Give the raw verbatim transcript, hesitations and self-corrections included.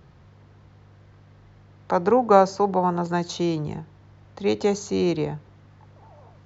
подруга особого назначения третья серия